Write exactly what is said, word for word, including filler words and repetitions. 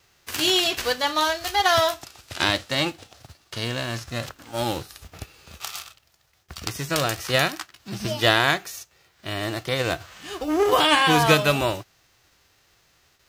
E put them all in the middle. I think Kayla has got most. This is Alexia. This mm-hmm. is Jax. And Kayla. Wow! Who's got the most?